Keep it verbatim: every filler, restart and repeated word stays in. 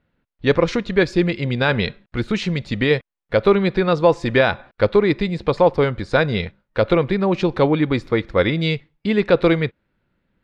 Я прошу тебя всеми именами, присущими тебе, которыми ты назвал себя, которые ты не спасал в твоем Писании, которым ты научил кого-либо из твоих творений, или которыми